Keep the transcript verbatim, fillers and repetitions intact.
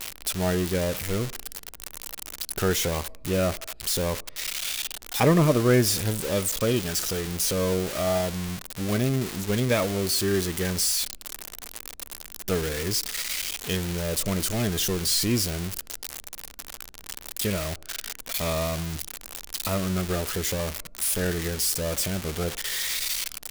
Tomorrow you got who? Kershaw. Yeah. So I don't know how the Rays have, have played against Clayton. So um, winning winning that World Series against the Rays in uh, twenty twenty, the shortened season, you know, um, I don't remember how Kershaw fared against uh, Tampa, but